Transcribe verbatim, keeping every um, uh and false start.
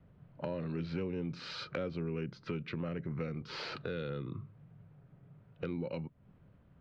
on resilience as it relates to traumatic events and and